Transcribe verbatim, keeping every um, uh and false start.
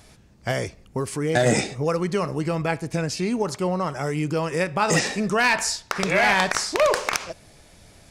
Hey, we're free agents. Hey. What are we doing? Are we going back to Tennessee? What's going on? Are you going? By the way, congrats. Congrats. Yeah. Woo.